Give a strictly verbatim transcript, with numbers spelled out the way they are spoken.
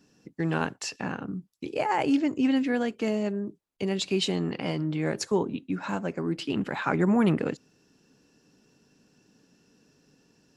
you're not, um, yeah, even, even if you're like um, in education and you're at school, you, you have like a routine for how your morning goes.